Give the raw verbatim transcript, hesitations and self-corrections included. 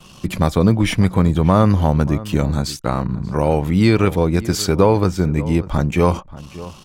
حکمتانه گوش میکنید و من حامد کیان هستم، راوی روایت صدا و زندگی پنجاه